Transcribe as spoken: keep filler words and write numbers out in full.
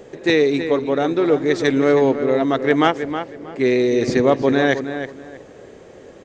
Este, incorporando lo que es el nuevo programa CREMAF que se va a poner